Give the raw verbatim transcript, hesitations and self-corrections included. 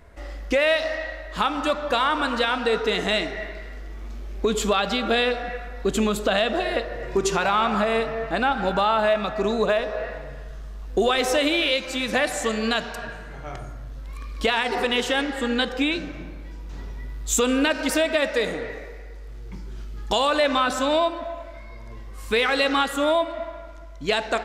कि हम जो काम अंजाम देते हैं कुछ वाजिब है, कुछ मुस्तहब है, कुछ हराम है, है ना, मुबाह है, मकरूह है। वैसे ही एक चीज़ है सुन्नत। क्या है डेफिनेशन सुन्नत की? सुन्नत किसे कहते हैं? कौल मासूम, फ़िअल मासूम या